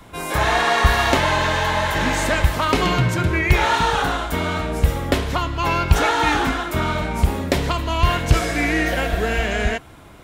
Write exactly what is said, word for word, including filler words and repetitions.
He said, come unto me. Come unto me. Come unto me and rest.